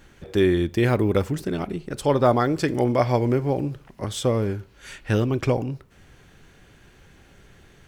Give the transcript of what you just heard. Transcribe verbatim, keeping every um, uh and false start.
Det, det har du da fuldstændig ret i. Jeg tror, at der er mange ting, hvor man bare hopper med på vognen, og så øh, hader man klovnen.